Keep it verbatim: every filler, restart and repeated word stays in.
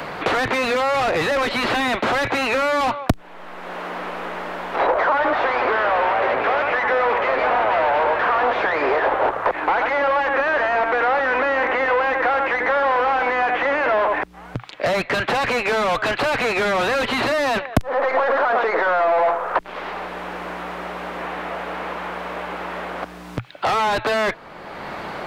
Pretty girl, is that what she's saying? Pretty girl? Country girl, like country girls getting all country. I can't let that happen. Iron Man can't let country girl run that channel. Hey, Kentucky girl, Kentucky girl, is that what she said? Stick with country girl. All right, there.